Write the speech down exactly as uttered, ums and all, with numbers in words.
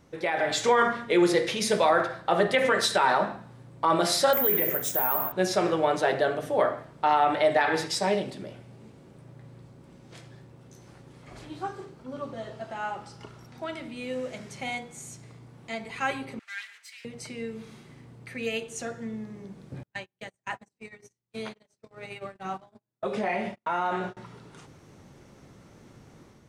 Gathering Storm, it was a piece of art of a different style, um, a subtly different style than some of the ones I'd done before. Um, and that was exciting to me. Can you talk a little bit about point of view and tense and how you combine the two to create certain, I guess, atmospheres in a story or a novel? Okay. Um,